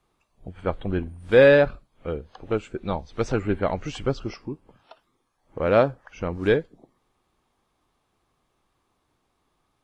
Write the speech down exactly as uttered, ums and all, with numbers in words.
On peut faire tomber le verre. Euh, pourquoi je fais... Non, c'est pas ça que je voulais faire. En plus, je sais pas ce que je fous. Voilà, je fais un boulet.